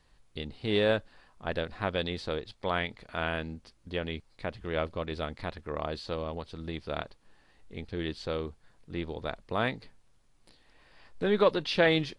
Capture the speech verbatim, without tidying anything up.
in here. I don't have any, so it's blank, and the only category I've got is uncategorized, so I want to leave that included, so leave all that blank. Then we've got the change